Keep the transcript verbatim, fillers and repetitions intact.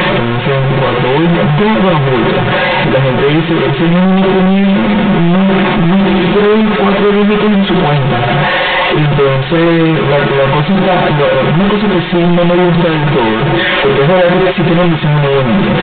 Entonces, en cuanto hoy todas las vueltas, la gente dice, ese niño tiene unos tres, cuatro dígitos en su cuenta. Entonces, la, la cosa está, la, una cosa que sí no me gusta del todo, porque es verdad que sí tiene un diseño muy bonito,